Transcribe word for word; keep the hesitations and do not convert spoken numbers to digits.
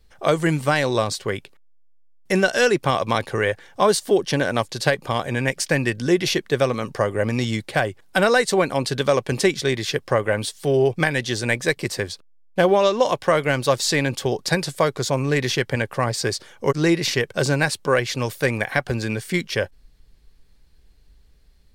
over in Vale last week. In the early part of my career, I was fortunate enough to take part in an extended leadership development programme in the U K, and I later went on to develop and teach leadership programmes for managers and executives. Now, while a lot of programmes I've seen and taught tend to focus on leadership in a crisis or leadership as an aspirational thing that happens in the future,